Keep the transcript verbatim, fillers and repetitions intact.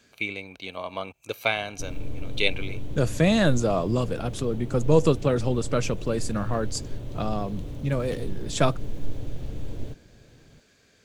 feeling, you know, among the fans and, you know, generally? The fans uh, love it, absolutely, because both those players hold a special place in our hearts. Um, you know, Schalke